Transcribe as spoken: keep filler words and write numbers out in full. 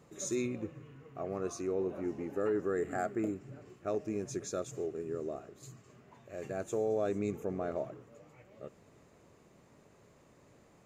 Succeed. I want to see all of you be very, very happy, healthy, and successful in your lives. And that's all I mean from my heart.